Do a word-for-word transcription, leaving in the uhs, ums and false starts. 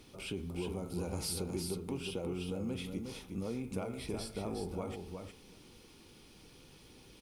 W naszych głowach zaraz sobie dopuszcza różne myśli. No i tak się stało właśnie.